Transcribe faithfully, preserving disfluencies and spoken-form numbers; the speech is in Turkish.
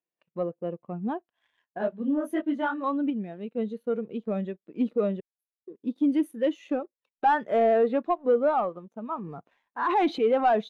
balıkları koymak. Eee, bunu nasıl yapacağımı onu bilmiyorum. İlk önce sorum ilk önce ilk önce ikincisi de şu. Ben eee, Japon balığı aldım, tamam mı? Ha, her şeyde var